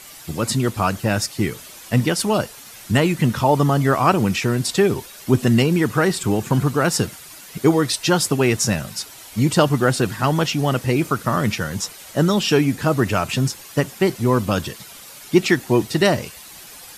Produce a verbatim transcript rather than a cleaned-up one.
What's in your podcast queue? And guess what? Now you can call them on your auto insurance too with the Name Your Price tool from Progressive. It works just the way it sounds. You tell Progressive how much you want to pay for car insurance, and they'll show you coverage options that fit your budget. Get your quote today